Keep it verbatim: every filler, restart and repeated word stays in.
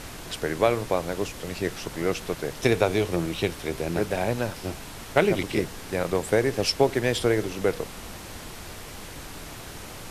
περιβάλλον. Ο Παναθηναϊκός τον είχε εξοπλώσει τότε. τριάντα δύο χρόνια, είχε έρθει τριάντα ένα. τριάντα ένα. Ναι. Καλή ηλικία. Για να τον φέρει, θα σου πω και μια ιστορία για τον Ζιμπέρτο.